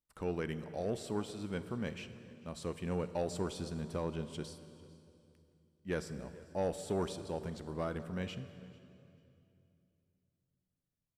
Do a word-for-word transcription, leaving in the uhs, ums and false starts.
collating all sources of information. Now, so if you know what all sources in intelligence, just yes and no. All sources, all things that provide information.